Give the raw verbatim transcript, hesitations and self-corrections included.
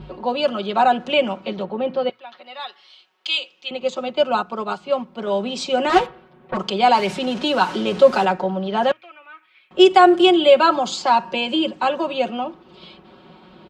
Gobierno llevar al Pleno el documento del Plan General, que tiene que someterlo a aprobación provisional, porque ya la definitiva le toca a la comunidad autónoma, y también le vamos a pedir al Gobierno